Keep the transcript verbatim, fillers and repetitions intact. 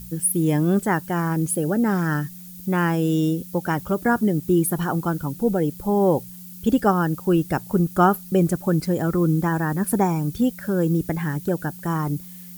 เสียงจากการเสวนาในโอกาสครบรอบหนึ่งปีสภาองค์กรของผู้บริโภคพิธีกรคุยกับคุณก๊อฟเบญจพลเชยอรุณดารานักแสดงที่เคยมีปัญหาเกี่ยวกับการ